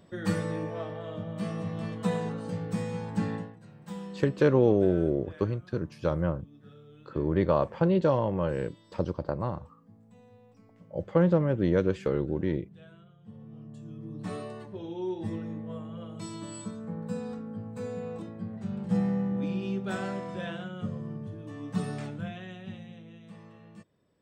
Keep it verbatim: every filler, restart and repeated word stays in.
실제로 또 힌트를 주자면 그 우리가 편의점을 자주 가잖아. 어, 편의점에도 이 아저씨 얼굴이